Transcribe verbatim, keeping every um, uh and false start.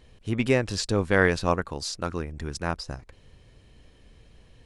He began to stow various articles snugly into his knapsack.